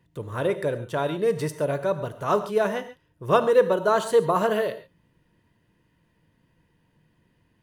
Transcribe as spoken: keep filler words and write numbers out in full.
तुम्हारे कर्मचारी ने जिस तरह का बर्ताव किया है वह मेरे बर्दाश्त से बाहर है।